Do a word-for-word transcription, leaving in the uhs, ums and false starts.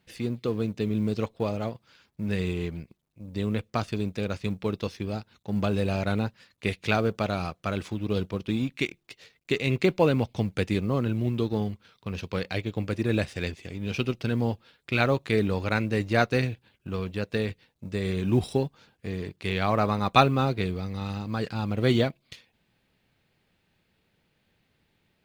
ciento veinte mil metros cuadrados de, de un espacio de integración puerto-ciudad con Valdelagrana, que es clave para, para el futuro del puerto. ¿Y que, que, en qué podemos competir, ¿no? en el mundo con, con eso? Pues hay que competir en la excelencia. Y nosotros tenemos claro que los grandes yates, los yates de lujo, eh, que ahora van a Palma, que van a, a Marbella,